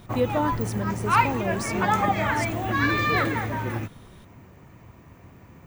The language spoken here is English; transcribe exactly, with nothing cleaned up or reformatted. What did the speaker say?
The advertisement is as follows.